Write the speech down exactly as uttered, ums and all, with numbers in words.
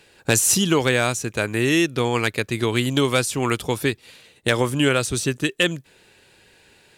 Six lauréats cette année. Dans la catégorie Innovation, le trophée est revenu à la société M.